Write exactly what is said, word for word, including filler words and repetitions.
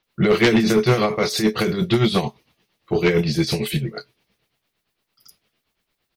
Le réalisateur a passé près de deux ans pour réaliser son film.